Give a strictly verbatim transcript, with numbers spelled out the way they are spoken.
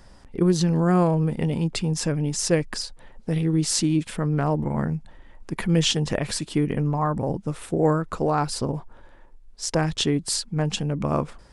It was in Rome in eighteen seventy-six that he received from Melbourne the commission to execute in marble the four colossal statutes mentioned above.